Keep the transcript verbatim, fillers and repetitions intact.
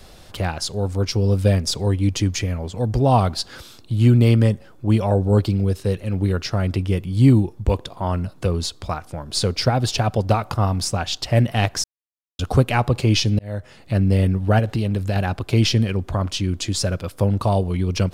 podcasts or virtual events or YouTube channels or blogs. You name it, we are working with it, and we are trying to get you booked on those platforms. So travis chappell dot com slash ten X. There's a quick application there, and then right at the end of that application, it'll prompt you to set up a phone call where you'll jump